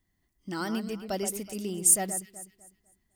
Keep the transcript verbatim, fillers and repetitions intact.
ನಾನಿದ್ದಿದ್ ಪರಿಸ್ಥಿತಿಲಿ sir